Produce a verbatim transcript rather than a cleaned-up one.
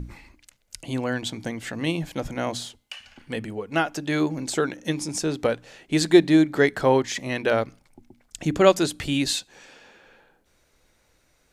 he learned some things from me, if nothing else, maybe what not to do in certain instances. But he's a good dude, great coach, and uh, he put out this piece